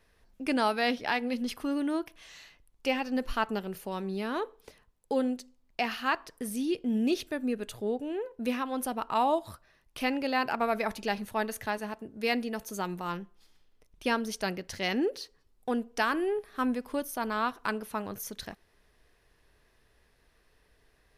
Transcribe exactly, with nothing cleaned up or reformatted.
Genau, wäre ich eigentlich nicht cool genug. Der hatte eine Partnerin vor mir und er hat sie nicht mit mir betrogen. Wir haben uns aber auch kennengelernt, aber weil wir auch die gleichen Freundeskreise hatten, während die noch zusammen waren. Die haben sich dann getrennt und dann haben wir kurz danach angefangen, uns zu treffen.